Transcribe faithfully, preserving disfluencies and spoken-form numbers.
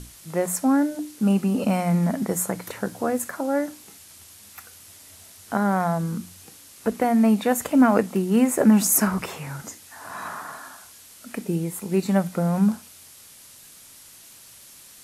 this one, maybe in this like turquoise color. Um, but then they just came out with these and they're so cute. Look at these, Legion of Boom.